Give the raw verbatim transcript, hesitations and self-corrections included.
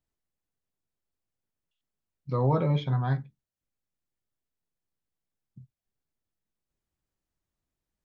دور يا باشا انا معاك.